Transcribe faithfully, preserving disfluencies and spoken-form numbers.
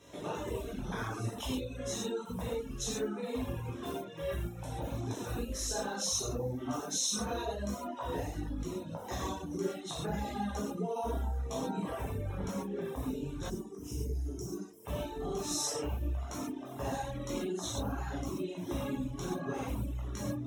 I'm the key to victory. The weeks are so much smarter than the average man of war. Oh yeah, we don't care what people say. That is why we lead the way.